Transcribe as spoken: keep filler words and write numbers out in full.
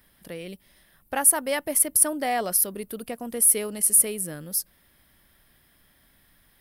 para ele, para saber a percepção dela sobre tudo que aconteceu nesses seis anos.